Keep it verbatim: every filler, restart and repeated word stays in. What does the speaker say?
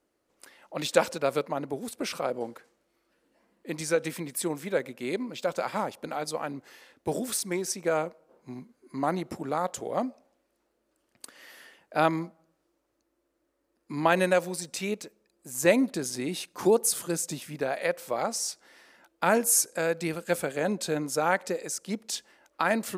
Und ich dachte, da wird meine Berufsbeschreibung in dieser Definition wiedergegeben. Ich dachte, aha, ich bin also ein berufsmäßiger Manipulator. Ähm, meine Nervosität senkte sich kurzfristig wieder etwas, als äh, die Referentin sagte, es gibt Einfluss